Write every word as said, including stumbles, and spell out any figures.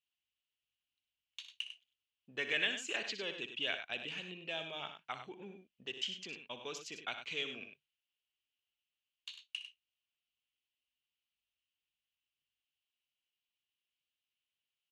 Daga nan sai a ci gaba da tafiya a bi hannun dama a hudu da titin Augustine Akaimu.